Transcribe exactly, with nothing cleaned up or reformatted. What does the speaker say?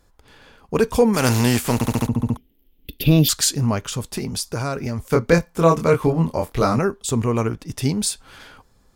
Och det kommer en ny funktion Tasks in Microsoft Teams. Det här är en förbättrad version av Planner som rullar ut i Teams.